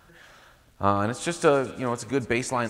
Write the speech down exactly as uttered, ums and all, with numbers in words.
Uh, and it's just a, you know, it's a good baseline